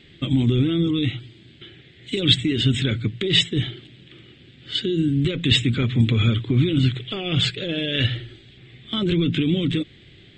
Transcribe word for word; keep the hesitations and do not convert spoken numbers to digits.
la moldoveanului, el știe să treacă peste, să dea peste cap un pahar cu vin, zic, las, e, am trecut prin multe,